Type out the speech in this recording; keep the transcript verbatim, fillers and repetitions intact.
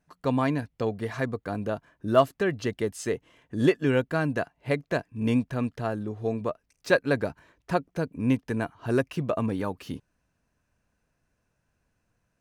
ꯀꯃꯥꯏꯅ ꯇꯧꯒꯦ ꯍꯥꯏꯕ ꯀꯥꯟꯗ ꯂꯥꯐꯇꯔ ꯖꯦꯀꯦꯠꯁꯦ ꯂꯤꯠꯂꯨꯔꯀꯥꯟꯗ ꯍꯦꯛꯇ ꯅꯤꯡꯊꯝꯊꯥ ꯂꯨꯍꯣꯡꯕ ꯆꯠꯂꯒ ꯊꯛ ꯊꯛ ꯅꯤꯛꯇꯅ ꯍꯜꯂꯛꯈꯤꯕ ꯑꯃ ꯌꯥꯎꯈꯤ꯫